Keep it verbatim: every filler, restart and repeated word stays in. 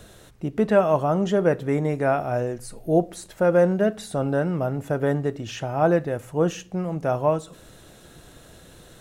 Die Bitterorange wird weniger als Obst verwendet, sondern man verwendet die Schale der Früchten, um daraus